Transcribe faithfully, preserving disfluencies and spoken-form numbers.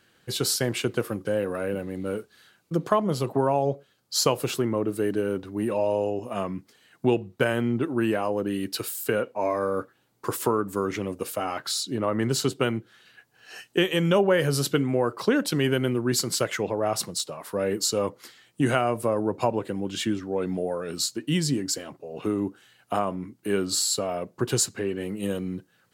It's just same shit, different day, right? I mean, the the problem is, like, we're all selfishly motivated. We all um, will bend reality to fit our preferred version of the facts. You know, I mean, this has been, in, in no way has this been more clear to me than in the recent sexual harassment stuff, right? So you have a Republican, we'll just use Roy Moore as the easy example, who um, is uh, participating in